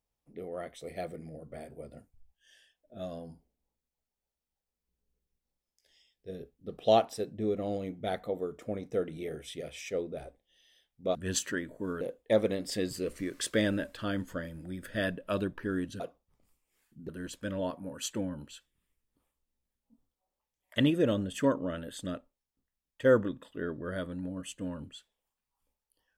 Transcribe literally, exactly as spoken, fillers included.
that we're actually having more bad weather. Um, the the plots that do it only back over twenty, thirty years, yes, show that. But history where the evidence is if you expand that time frame, we've had other periods of, there's been a lot more storms. And even on the short run, it's not terribly clear we're having more storms.